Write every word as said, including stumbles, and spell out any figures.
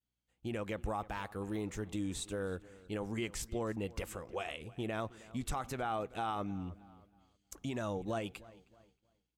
you know, get brought back or reintroduced or, you know, re-explored in a different way. You know, you talked about, um, you know, like